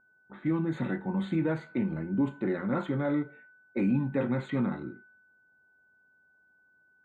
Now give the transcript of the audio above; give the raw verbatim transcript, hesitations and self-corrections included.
Acciones reconocidas en la industria nacional e internacional.